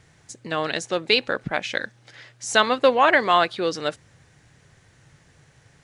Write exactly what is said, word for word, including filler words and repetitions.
known as the vapor pressure. Some of the water molecules in the